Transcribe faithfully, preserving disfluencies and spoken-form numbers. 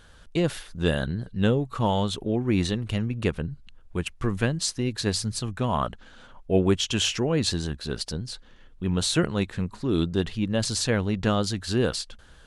If, then, no cause or reason can be given which prevents the existence of God, or which destroys his existence, we must certainly conclude that he necessarily does exist.